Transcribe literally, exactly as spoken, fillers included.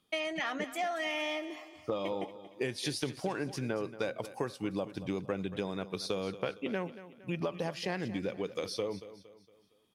I'm a Dylan. So it's just important to note that, of course, we'd love to do a Brenda Dylan episode, but, you know, we'd love to have Shannon do that with us. So